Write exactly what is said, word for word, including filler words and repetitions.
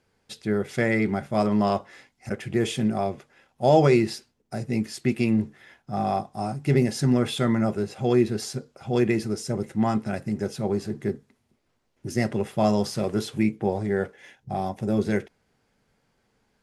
Mister Fay, my father-in-law, had a tradition of always, I think, speaking, uh, uh, giving a similar sermon of the holy, holy days of the seventh month. And I think that's always a good example to follow. So this week we'll hear, uh, for those that are